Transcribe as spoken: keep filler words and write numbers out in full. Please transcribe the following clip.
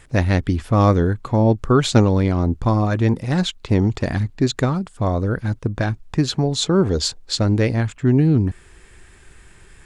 The happy father called personally on Pod and asked him to act as godfather at the baptismal service Sunday afternoon.